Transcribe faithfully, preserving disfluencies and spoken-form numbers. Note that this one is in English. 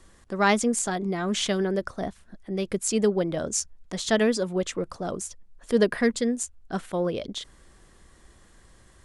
The rising sun now shone on the cliff, and they could see the windows, the shutters of which were closed, through the curtains of foliage.